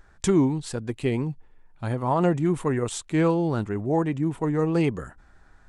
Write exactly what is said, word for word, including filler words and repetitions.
"Two," said the king, "I have honored you for your skill and rewarded you for your labor.